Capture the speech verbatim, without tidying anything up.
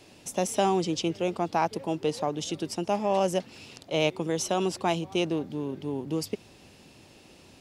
Estação, a gente entrou em contato com o pessoal do Instituto Santa Rosa, é, conversamos com a R T do, do, do, do hospital.